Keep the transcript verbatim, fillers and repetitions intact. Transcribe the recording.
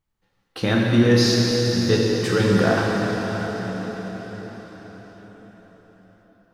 Campus Bitringa.